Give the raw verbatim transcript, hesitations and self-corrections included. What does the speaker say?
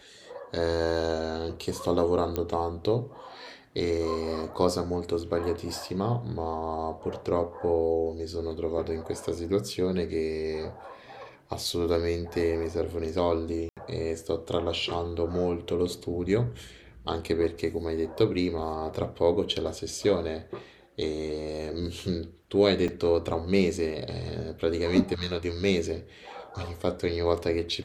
eh, che sto lavorando tanto, e cosa molto sbagliatissima, ma purtroppo mi sono trovato in questa situazione che assolutamente mi servono i soldi e sto tralasciando molto lo studio, anche perché, come hai detto prima, tra poco c'è la sessione e tu hai detto tra un mese, eh, praticamente meno di un mese. Infatti ogni volta che ci